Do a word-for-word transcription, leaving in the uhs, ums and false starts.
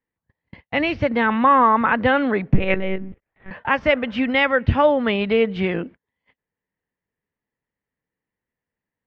And he said, now, Mom, I done repented. I said, but you never told me, did you?